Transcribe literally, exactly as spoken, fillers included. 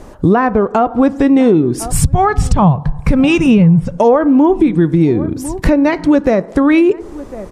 Lather up with the news, sports talk, comedians, or movie reviews. Connect with at three